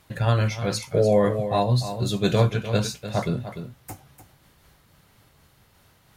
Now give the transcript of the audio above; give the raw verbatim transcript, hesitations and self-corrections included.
Amerikanisch heißt Oar aus, so bedeutet es Paddel.